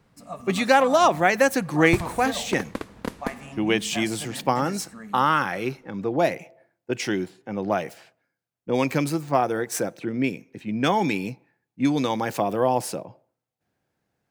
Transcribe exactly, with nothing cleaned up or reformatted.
But you gotta love, right? That's a great question. To which Jesus responds, I am the way, the truth, and the life. No one comes to the Father except through me. If you know me, you will know my Father also.